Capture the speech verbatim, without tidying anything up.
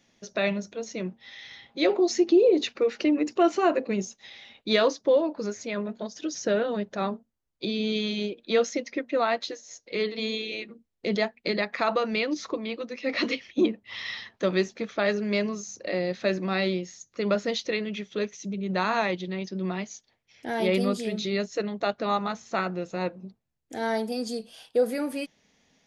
as pernas pra cima. E eu consegui, tipo, eu fiquei muito passada com isso. E aos poucos, assim, é uma construção e tal. E, e eu sinto que o Pilates, ele, ele, a- ele acaba menos comigo do que a academia. Talvez porque faz menos, é, faz mais, tem bastante treino de flexibilidade, né, e tudo mais. Ah, E aí no outro entendi. dia você não tá tão amassada, sabe? Ah, entendi. Eu vi um vídeo